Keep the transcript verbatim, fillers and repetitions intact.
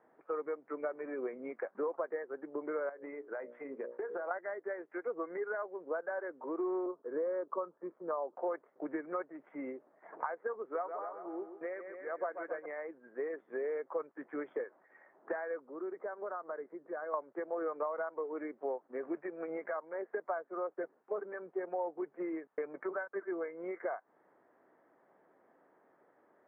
soro mutungamiri wenyika ndo pataizotibumbiro radi rachinja sezvarakaita izvi totozomirira kunzwa dare guru reconstitutional court kuti rinoti chii asi sekuziva kwangu nekubvira kwatoita nyaya idzi dzezveconstitution dare guru richangoramba richiti aiwa mutemo uyo ngaurambe uripo nekuti munyika mese pasi rose kurine mutemo wekuti mutungamiri wenyika